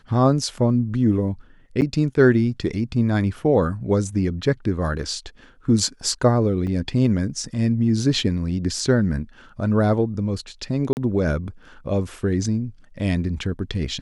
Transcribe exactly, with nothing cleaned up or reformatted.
Hans von Bülow, eighteen thirty to eighteen ninety-four, was the objective artist, whose scholarly attainments and musicianly discernment unraveled the most tangled web of phrasing and interpretation.